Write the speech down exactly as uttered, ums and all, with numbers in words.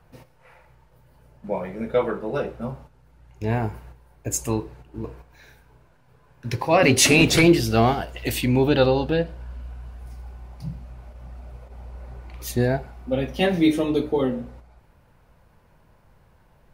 Well, you're going to cover the lake, no? Yeah. It's the... The quality change, changes though, if you move it a little bit. See that? But it can't be from the cord.